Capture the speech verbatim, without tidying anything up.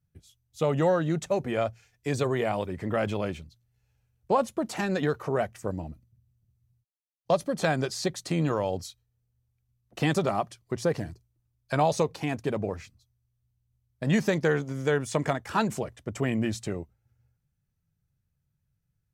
So your utopia is a reality. Congratulations. But let's pretend that you're correct for a moment. Let's pretend that sixteen-year-olds can't adopt, which they can't, and also can't get abortions. And you think there, there's some kind of conflict between these two.